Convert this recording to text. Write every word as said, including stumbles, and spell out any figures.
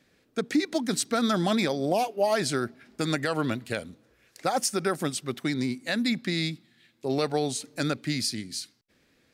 The people can spend their money a lot wiser than the government can. That's the difference between the N D P, the Liberals, and the P Cs.